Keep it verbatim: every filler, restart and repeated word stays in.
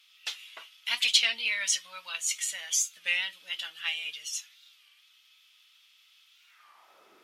After ten years of worldwide success, the band went on hiatus.